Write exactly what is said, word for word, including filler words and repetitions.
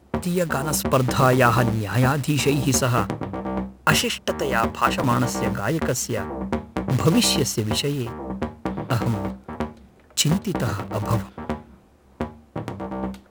गानस्पर्धायाः न्यायाधीशैः सह अशिष्टतया भाषमाणस्य गायकस्य भविष्यस्य विषये अहं चिन्तितः अभवम्।